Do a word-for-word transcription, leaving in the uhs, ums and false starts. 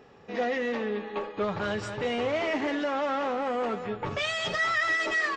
तो हंसते हैं लोग।